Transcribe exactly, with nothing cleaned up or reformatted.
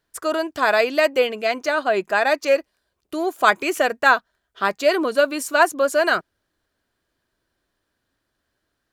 करून थारायिल्ल्या देणग्यांच्या हयकाराचेर तूं फाटीं सरता हाचेर म्हजो विस्वास बसना.